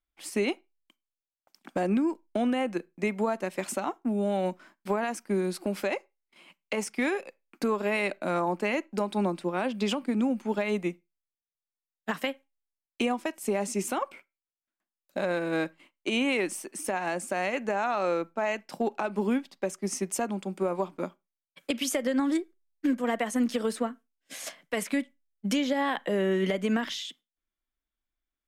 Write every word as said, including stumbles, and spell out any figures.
c'est, bah nous, on aide des boîtes à faire ça, ou on, voilà ce, que, ce qu'on fait. Est-ce que tu aurais euh, en tête, dans ton entourage, des gens que nous, on pourrait aider ? Parfait. Et en fait, c'est assez simple. Euh, et ça, ça aide à euh, pas être trop abrupt, parce que c'est de ça dont on peut avoir peur. Et puis, ça donne envie pour la personne qui reçoit. Parce que déjà, euh, la démarche